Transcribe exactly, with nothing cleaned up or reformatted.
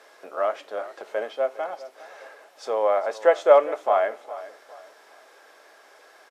didn't rush to, to finish that fast. So uh, I stretched out into five.